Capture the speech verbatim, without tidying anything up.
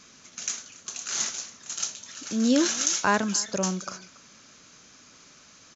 нил армстронг